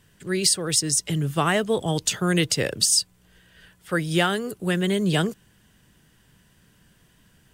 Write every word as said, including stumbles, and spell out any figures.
resources and viable alternatives for young women and young